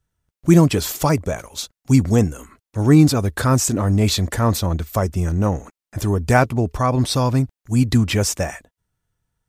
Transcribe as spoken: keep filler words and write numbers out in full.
We don't just fight battles, we win them. Marines are the constant our nation counts on to fight the unknown. And through adaptable problem solving, we do just that.